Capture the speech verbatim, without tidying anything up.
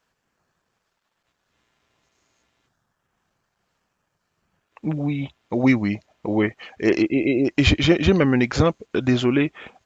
Oui, oui, oui, oui. Et, et- et- et j'ai j'ai- j'ai même un exemple, désolé,